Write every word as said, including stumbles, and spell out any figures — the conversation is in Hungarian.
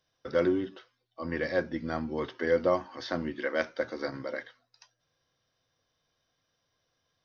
Előtt, amire eddig nem volt példa, a szemügyre vettek az emberek.